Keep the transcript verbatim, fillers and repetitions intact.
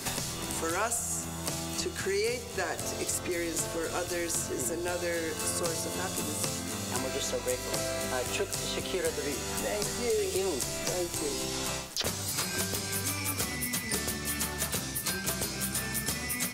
For us, to create that experience for others is another source of happiness. And we're just so grateful. Uh, Chuk Shakira Devi. Thank you. Thank you. Thank you.